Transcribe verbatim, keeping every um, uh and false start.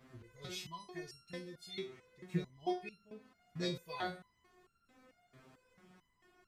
because smoke has a tendency to kill more people than fire.